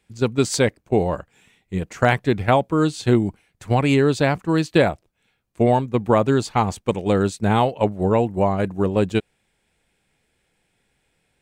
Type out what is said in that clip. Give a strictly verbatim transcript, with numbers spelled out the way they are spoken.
of the sick poor. He attracted helpers who, twenty years after his death, formed the Brothers Hospitallers, now a worldwide religious